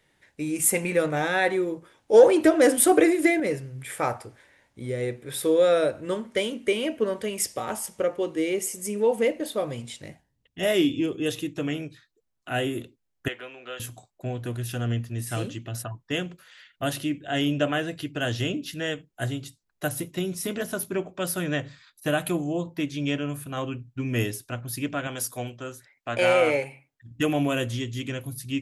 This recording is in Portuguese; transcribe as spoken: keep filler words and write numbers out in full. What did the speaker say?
e ser milionário, ou então mesmo sobreviver mesmo, de fato. E aí a pessoa não tem tempo, não tem espaço para poder se desenvolver pessoalmente, né? É, e eu, eu acho que também, aí, pegando um gancho co- com o teu questionamento inicial de Sim, passar o tempo, eu acho que ainda mais aqui pra gente, né, a gente tá, se- tem sempre essas preocupações, né? Será que eu vou ter dinheiro no final do, do mês para conseguir pagar minhas contas, pagar, é, ter uma moradia digna, conseguir